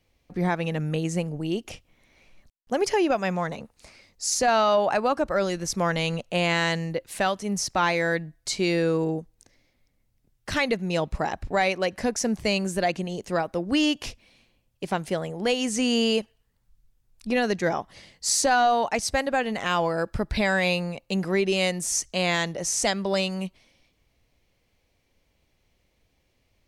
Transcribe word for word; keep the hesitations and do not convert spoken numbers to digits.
Hope you're having an amazing week. Let me tell you about my morning. So I woke up early this morning and felt inspired to kind of meal prep, right? Like cook some things that I can eat throughout the week if I'm feeling lazy. You know the drill. So I spend about an hour preparing ingredients and assembling